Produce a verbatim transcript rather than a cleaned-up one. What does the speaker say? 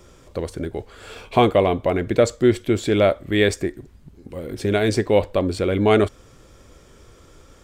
niin kuin hankalampaa, niin pitäisi pystyä sillä viesti siinä ensikohtaamisella, eli mainos